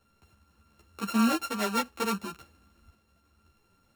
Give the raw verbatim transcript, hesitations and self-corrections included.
Почему человек кредит?